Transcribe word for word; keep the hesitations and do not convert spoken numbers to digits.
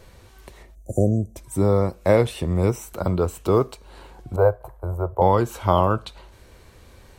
And the alchemist understood that the boy's heart